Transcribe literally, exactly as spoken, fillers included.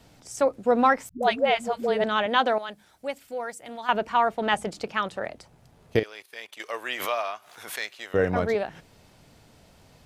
so remarks like this, hopefully not another one, with force, and we'll have a powerful message to counter it. Kayleigh, thank you. Arriva, thank you very much. Arriva.